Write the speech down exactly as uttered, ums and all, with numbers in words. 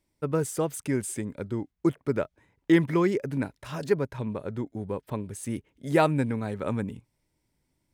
Soft ꯁ꯭ꯀꯤꯜꯁꯤꯡ ꯑꯗꯨ ꯎꯠꯄꯗ employee ꯑꯗꯨꯅ ꯊꯥꯖꯕ ꯊꯝꯕ ꯑꯗꯨ ꯎꯕ ꯐꯪꯕꯁꯤ ꯌꯥꯝꯅ ꯅꯨꯡꯉꯥꯏꯕ ꯑꯃꯅꯤ꯫